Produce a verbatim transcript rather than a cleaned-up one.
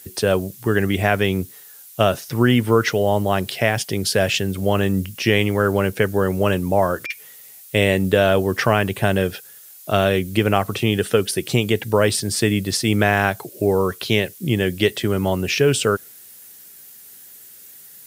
It, uh, we're going to be having uh, three virtual online casting sessions, one in January, one in February, and one in March. And uh, we're trying to kind of uh, give an opportunity to folks that can't get to Bryson City to see Mac or can't, you know, get to him on the show circuit.